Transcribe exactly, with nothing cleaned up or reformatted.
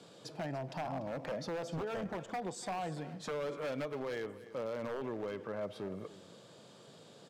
paint on top. Oh, okay. So that's very okay. important. It's called a sizing. So uh, another way of, uh, an older way perhaps of